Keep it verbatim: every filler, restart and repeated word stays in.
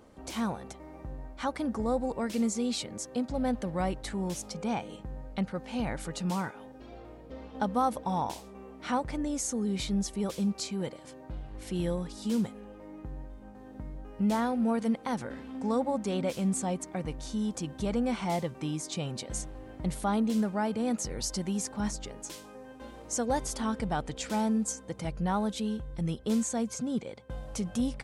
Talent. How can global organizations implement the right tools today and prepare for tomorrow? Above all, how can these solutions feel intuitive, feel human? Now more than ever, global data insights are the key to getting ahead of these changes and finding the right answers to these questions. So let's talk about the trends, the technology, and the insights needed to decode